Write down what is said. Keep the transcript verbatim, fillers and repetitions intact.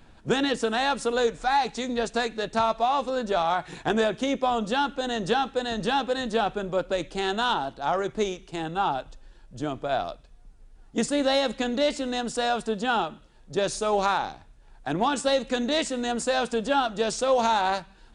then it's an absolute fact. You can just take the top off of the jar and they'll keep on jumping and jumping and jumping and jumping, but they cannot, I repeat, cannot jump out. You see, they have conditioned themselves to jump just so high. And once they've conditioned themselves to jump just so high,